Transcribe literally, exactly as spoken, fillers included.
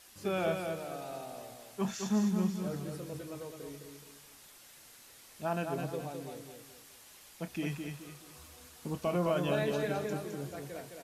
سر دوستم دوستم já nevím. Taky. Nebo tady váně.